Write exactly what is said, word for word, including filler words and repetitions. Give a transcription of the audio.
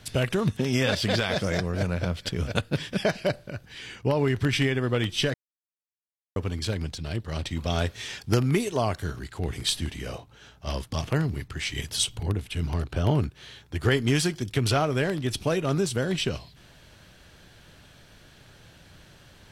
Spectrum? Yes, exactly. We're going to have to. Well, we appreciate everybody checking. Opening segment tonight brought to you by the Meat Locker Recording Studio of Butler. We appreciate the support of Jim Harpel and the great music that comes out of there and gets played on this very show.